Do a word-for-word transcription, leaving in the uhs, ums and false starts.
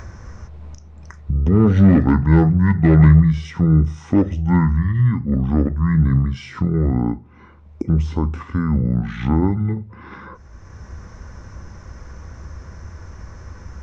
Bonjour et bienvenue dans l'émission Force de vie. Aujourd'hui une émission euh, consacrée aux jeunes.